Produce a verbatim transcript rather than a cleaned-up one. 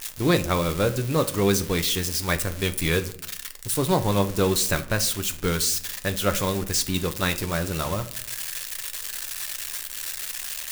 The wind, however, did not grow as boisterous as might have been feared. It was not one of those tempests which burst and rush on with a speed of ninety miles an hour.